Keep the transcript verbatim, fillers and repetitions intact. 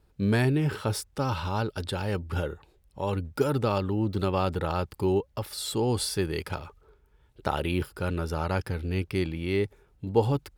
میں نے خستہ حال عجائب گھر اور گرد آلود نوادرات کو افسوس سے دیکھا، تاریخ کا نظارہ کرنے کے لیے بہت